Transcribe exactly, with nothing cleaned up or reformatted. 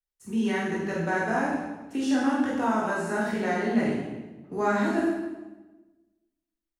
رسمياً بالدبابات في شمال قطاع غزة خلال الليل. وهدف